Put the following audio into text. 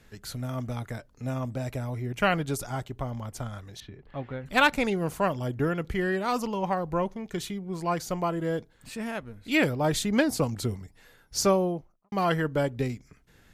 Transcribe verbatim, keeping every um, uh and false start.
Like, so now I'm back at now I'm back out here trying to just occupy my time and shit. Okay. And I can't even front. Like during the period, I was a little heartbroken because she was like somebody that shit happens. Yeah, like she meant something to me. So I'm out here back dating.